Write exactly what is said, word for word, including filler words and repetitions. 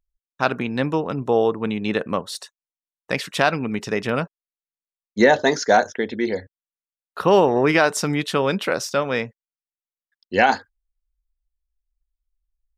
how to be nimble and bold when you need it most. Thanks for chatting with me today, Jonah. Yeah, thanks, Scott. It's great to be here. Cool. Well, we got some mutual interests, don't we? Yeah.